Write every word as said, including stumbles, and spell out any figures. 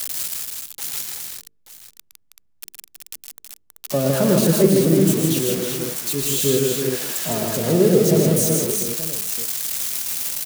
呃，他们是非营利组织，就是啊、呃，可能有点像类似。